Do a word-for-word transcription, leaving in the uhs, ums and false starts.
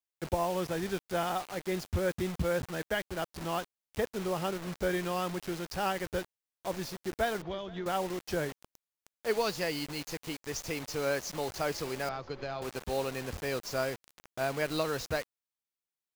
the bowlers. They did it uh, against Perth in Perth, and they backed it up tonight, kept them to one hundred thirty-nine, which was a target that obviously if you batted well, you were able to achieve. It was, yeah. You need to keep this team to a small total. We know how good they are with the ball and in the field, so um, we had a lot of respect